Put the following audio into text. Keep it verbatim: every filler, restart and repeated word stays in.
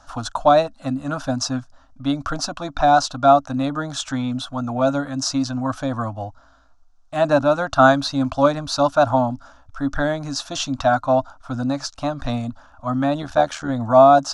was quiet and inoffensive, being principally passed about the neighboring streams when the weather and season were favorable, and at other times he employed himself at home, preparing his fishing tackle for the next campaign, or manufacturing rods